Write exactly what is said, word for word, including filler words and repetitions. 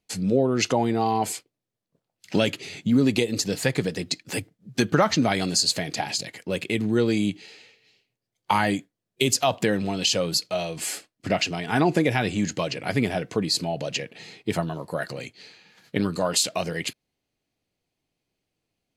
mortars going off. Like, you really get into the thick of it. They like the production value on this is fantastic. Like, it really, I, it's up there in one of the shows of production value. I don't think it had a huge budget. I think it had a pretty small budget, if I remember correctly, in regards to other H B O.